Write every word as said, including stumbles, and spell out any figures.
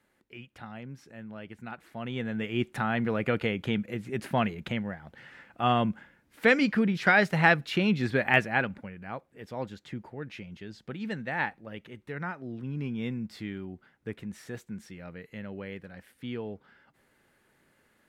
eight times and like it's not funny, and then the eighth time you're like, okay, it came, it's, it's funny, it came around. Um, Femi Kuti tries to have changes, but as Adam pointed out, it's all just two chord changes. But even that, like, it, they're not leaning into the consistency of it in a way that I feel